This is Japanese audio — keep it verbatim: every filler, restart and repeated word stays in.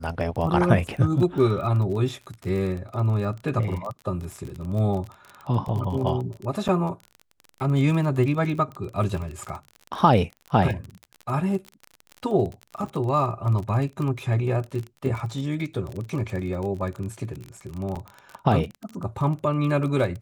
なんかよくわからそれはすないけど。ごく、あの、美味しくて、あの、やってた頃もあええ。ったんですけれども、はははは。あの、私、あのあの、有名なデリバリーバッグあるじゃないですか。はい、ははい。い。あれと、あとは、あの、バイクのキャリアって言って、はちじゅうリットルの大きなキャリアをバイクにつけてるんですけども、あのはい。ふたつがパンパンになるぐらい